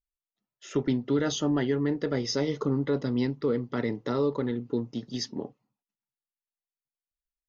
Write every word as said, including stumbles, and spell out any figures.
Su pintura son mayormente paisajes con un tratamiento emparentado con el puntillismo.